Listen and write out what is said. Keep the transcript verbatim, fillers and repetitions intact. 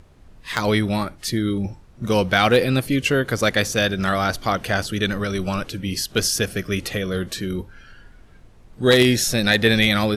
how we want to go about it in the future. Because like I said in our last podcast, we didn't really want it to be specifically tailored to race and identity and all